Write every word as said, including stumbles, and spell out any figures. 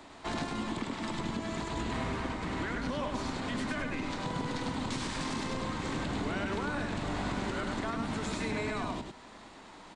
We're close. Keep steady. Well, well. You have come to see me off.